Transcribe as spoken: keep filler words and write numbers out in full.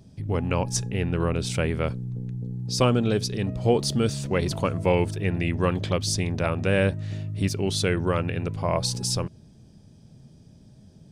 were not in the runner's favour. Simon lives in Portsmouth, where he's quite involved in the run club scene down there. He's also run in the past some